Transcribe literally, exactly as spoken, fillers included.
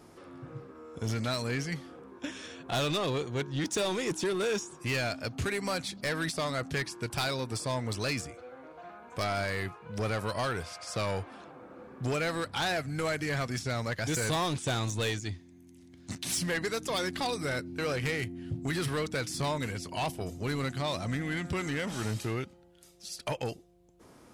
Is it not lazy? I don't know. What, what you tell me? It's your list. Yeah, uh, pretty much every song I picked, the title of the song was Lazy by whatever artist. So, whatever. I have no idea how these sound. Like I this said, this song sounds lazy. Maybe that's why they call it that. They're like, hey, we just wrote that song and it's awful. What do you want to call it? I mean, we didn't put any effort into it. Uh oh.